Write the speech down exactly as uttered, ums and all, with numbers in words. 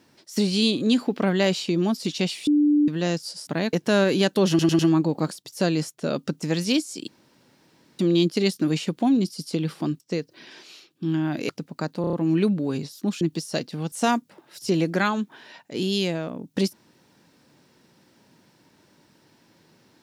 Среди них управляющие эмоции чаще всего являются проект. Это я тоже могу как специалист подтвердить. Мне интересно, вы еще помните телефон ТЭТ? Это по которому любой сможет написать в WhatsApp, в Telegram и